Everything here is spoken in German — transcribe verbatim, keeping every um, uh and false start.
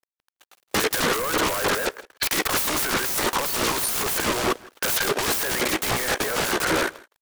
Der World Wide Web steht auf diese Liste kostenlos zur Verfügung, dass wir unzählige Dinge eröffnen können.